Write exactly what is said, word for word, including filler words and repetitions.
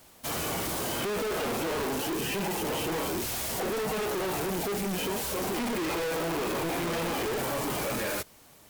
経済界の情報を申告とかしてます。ここの金から全部公金でしょ。寄付でいただいたものだと公金になりますよ。